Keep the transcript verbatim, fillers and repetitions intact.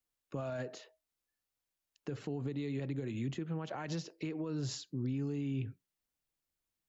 but the full video you had to go to YouTube and watch. I just, it was really